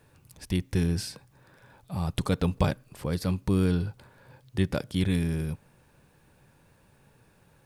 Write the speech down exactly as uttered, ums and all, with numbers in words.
status, uh, tukar tempat. For example, dia tak kira